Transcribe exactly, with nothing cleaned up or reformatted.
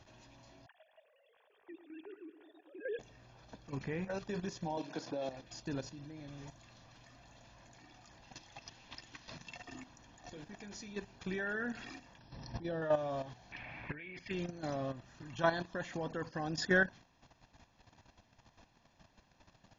Okay. Relatively small because the it's still a seedling anyway. So if you can see it clear, we are uh, raising uh, giant freshwater prawns here.